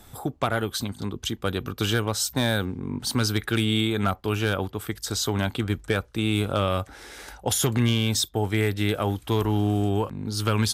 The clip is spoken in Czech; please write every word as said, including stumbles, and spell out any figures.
paradoxní v tomto případě, protože vlastně jsme zvyklí na to, že autofikce jsou nějaký vypjatý uh, osobní zpovědi autorů s velmi